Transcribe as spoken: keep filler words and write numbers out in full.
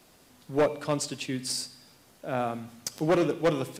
what constitutes, um, what are the, what are the